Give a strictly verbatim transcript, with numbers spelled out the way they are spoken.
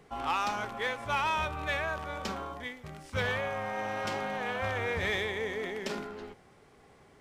I guess I'll never be saved.